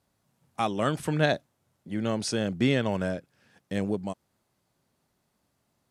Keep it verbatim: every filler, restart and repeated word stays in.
I learned from that, you know what I'm saying, being on that, and with my